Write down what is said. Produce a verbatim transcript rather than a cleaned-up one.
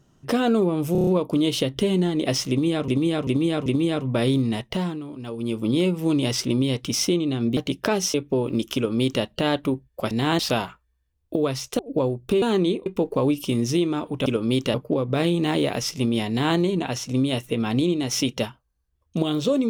Uwezekano wa mvua kunyesha tena ni asilimia arobaini na tano na unyevunyevu ni asilimia tisini na mbili. Kasi ya upepo ni kilomita tatu kwa saa. Wastani wa upepo kwa wiki nzima uta kilomita kuwa baina ya asilimia nane na asilimia themanini na sita. Mwanzoni